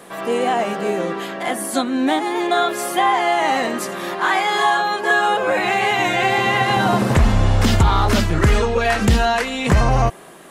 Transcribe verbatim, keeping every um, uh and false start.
The ideal as a man of sense. I love the real. I love the real when I